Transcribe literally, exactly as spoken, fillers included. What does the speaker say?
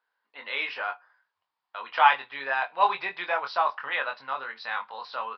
in Asia. Uh, we tried to do that. Well, we did do that with South Korea. That's another example. So